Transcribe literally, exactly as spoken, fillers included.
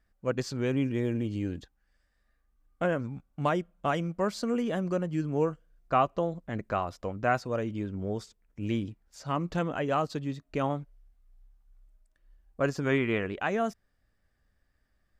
but it's very rarely used. Um, my I'm personally I'm gonna use more kato and kasto. That's what I use mostly. Sometimes I also use kyon, but it's very rarely. I also